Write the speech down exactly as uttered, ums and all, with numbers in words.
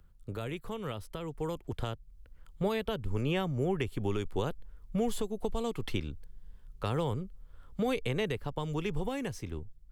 গাড়ীখন ৰাস্তাৰ ওপৰত উঠাত মই এটা ধুনীয়া মূৰ দেখিবলৈ পোৱাত মোৰ চকু কঁপালত উঠিল কাৰণ মই এনে দেখা পাম বুলি ভবাই নাছিলোঁ।